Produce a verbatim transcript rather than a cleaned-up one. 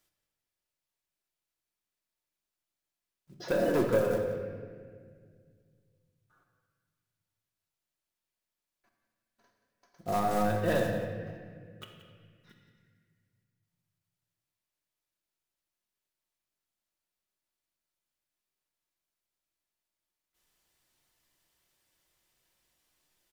Sério, cara? Ah, é.